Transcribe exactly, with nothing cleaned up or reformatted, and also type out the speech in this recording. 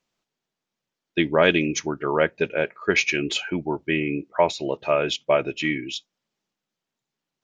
The writings were directed at Christians who were being proselytized by the Jews.